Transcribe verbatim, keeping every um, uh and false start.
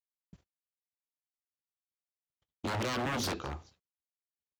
Новая музыка.